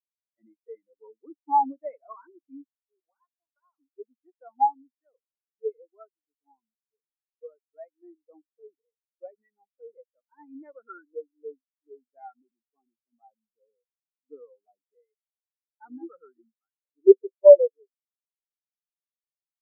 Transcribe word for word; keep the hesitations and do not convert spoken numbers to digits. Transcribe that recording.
And he's saying, well, what's wrong with that? Oh, I don't see it. Why no problem? It was just a harmless joke. Yeah, it wasn't a harmless joke. But black men don't play that. Black men don't play that stuff. I ain't never heard no little, little guy making fun of somebody's uh, girl like that. I've never heard anybody. This is part of it.